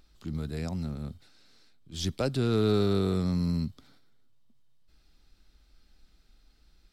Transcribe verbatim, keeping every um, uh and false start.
plus moderne. J'ai pas de...